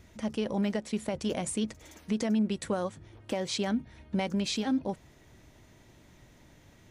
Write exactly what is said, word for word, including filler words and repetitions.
থাকে omega three fatty acid, vitamin B twelve, calcium, magnesium ও